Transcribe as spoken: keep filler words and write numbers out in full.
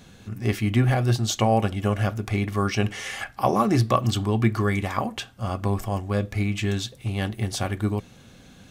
If you do have this installed and you don't have the paid version, a lot of these buttons will be grayed out, uh, both on web pages and inside of Google.